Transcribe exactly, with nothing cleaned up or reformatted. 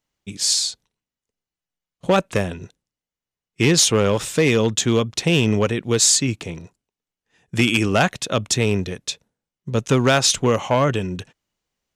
peace. What then? Israel failed to obtain what it was seeking. The elect obtained it, but the rest were hardened